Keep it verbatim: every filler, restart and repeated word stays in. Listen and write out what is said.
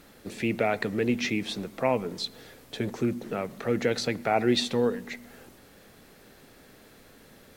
feedback of many chiefs in the province to include uh, projects like battery storage.